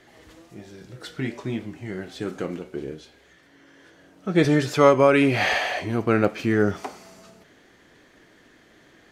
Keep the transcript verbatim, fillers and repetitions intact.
is it looks pretty clean from here. See how gummed up it is. Okay, so here's the throttle body. You can open it up here.